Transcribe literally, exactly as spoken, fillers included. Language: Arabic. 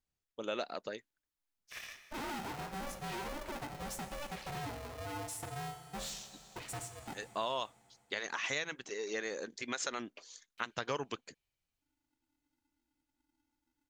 ولا لا طيب؟ اه. يعني احيانا بت... يعني انت مثلا عن تجاربك.